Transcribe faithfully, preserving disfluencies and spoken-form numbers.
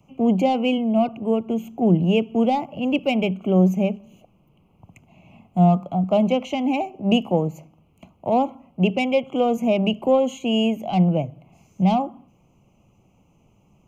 Puja will not go to school, ये पूरा independent clause है, कंजक्शन है बिकॉज, और डिपेंडेंट क्लोज है because she is unwell. Now